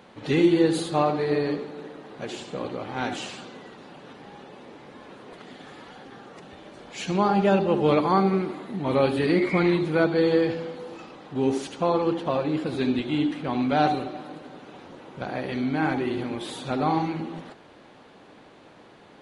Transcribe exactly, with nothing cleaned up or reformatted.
دی سال هشتاد و هشت. شما اگر به قرآن مراجعه کنید و به گفتار و تاریخ زندگی پیامبر و ائمه علیهم السلام